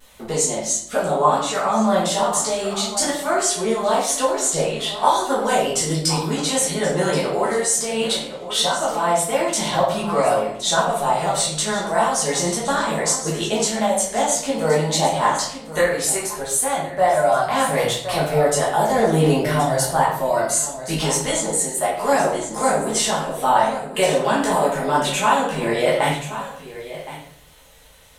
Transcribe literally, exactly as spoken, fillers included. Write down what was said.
business. From the launch your online shop stage to the first real-life store stage, all the way to the did we just hit a million orders stage, Shopify is there to help you grow. Shopify helps you turn browsers into buyers with the internet's best converting checkout. thirty-six percent better on average compared to other leading commerce platforms. Because businesses that grow, grow with Shopify. Get a one dollar per month trial period at